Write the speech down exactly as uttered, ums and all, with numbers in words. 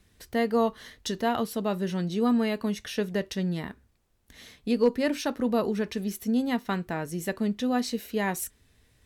tego, czy ta osoba wyrządziła mu jakąś krzywdę, czy nie. Jego pierwsza próba urzeczywistnienia fantazji zakończyła się fiaskiem.